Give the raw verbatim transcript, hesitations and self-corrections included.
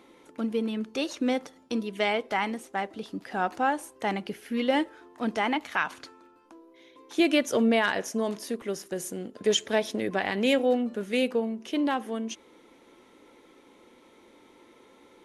Und wir nehmen dich mit in die Welt deines weiblichen Körpers, deiner Gefühle und deiner Kraft. Hier geht es um mehr als nur um Zykluswissen. Wir sprechen über Ernährung, Bewegung, Kinderwunsch,